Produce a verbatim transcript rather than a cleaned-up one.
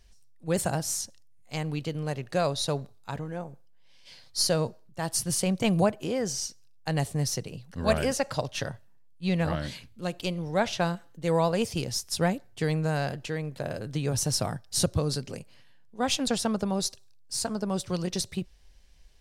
with us and we didn't let it go. So I don't know. So that's the same thing. What is an ethnicity? Right. What is a culture? You know, right. like in Russia, they were all atheists, right? During the during the, the U S S R, supposedly. Russians are some of the most some of the most religious people